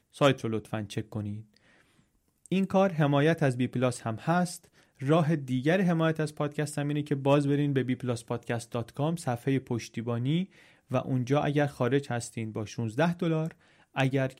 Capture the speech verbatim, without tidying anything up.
سایت رو لطفاً چک کنید. این کار حمایت از بی پلاس هم هست. راه دیگر حمایت از پادکست هم اینه که باز برین به بی پلاس پادکست دات کام صفحه پشتیبانی و اونجا اگر خارج هستین با شانزده دلار، اگر